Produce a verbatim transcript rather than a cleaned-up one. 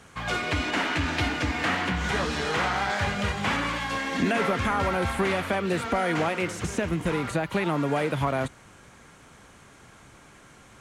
Nova Power one oh three F M, there's Barry White. It's seven thirty exactly, and on the way, the Hot House.